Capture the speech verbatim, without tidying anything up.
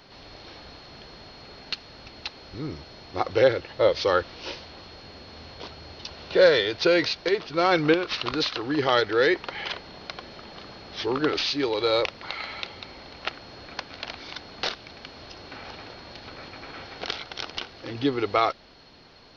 Hmm, not bad. Oh, sorry. Okay, it takes eight to nine minutes for this to rehydrate. So we're going to seal it up. And give it about